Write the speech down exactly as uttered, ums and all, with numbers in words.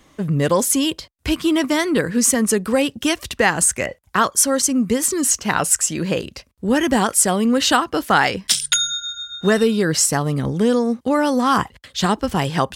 Middle seat? Picking a vendor who sends a great gift basket? Outsourcing business tasks you hate? What about selling with Shopify? Whether you're selling a little or a lot, Shopify helps